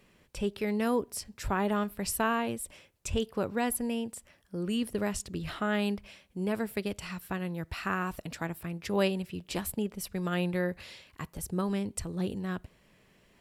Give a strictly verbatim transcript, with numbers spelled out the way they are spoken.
Take your notes, try it on for size, take what resonates, leave the rest behind. Never forget to have fun on your path and try to find joy. And if you just need this reminder at this moment to lighten up,